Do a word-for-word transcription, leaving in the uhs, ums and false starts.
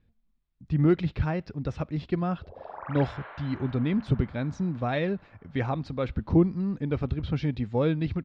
die Möglichkeit, und das habe ich gemacht, noch die Unternehmen zu begrenzen, weil wir haben zum Beispiel Kunden in der Vertriebsmaschine, die wollen nicht mit